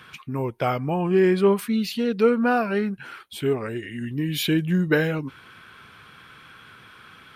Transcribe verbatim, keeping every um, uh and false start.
Notamment les officiers de marine se réunissaient du Béarn.